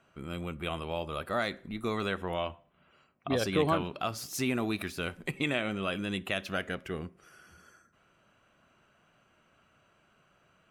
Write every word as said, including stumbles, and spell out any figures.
And they went beyond the wall. They're like, all right, you go over there for a while. I'll yeah, see you in a couple, I'll see you in a week or so. You know, and they're like, and then he'd catch back up to him.